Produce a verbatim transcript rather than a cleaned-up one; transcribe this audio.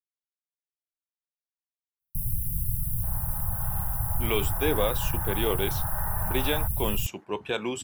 Los devas superiores brillan con su propia luz